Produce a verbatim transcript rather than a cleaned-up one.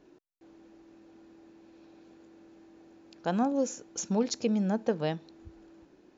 каналы с мультиками на тв